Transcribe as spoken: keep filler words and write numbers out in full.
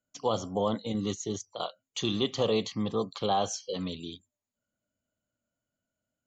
Smith was born in Leicester to literate middle-class family.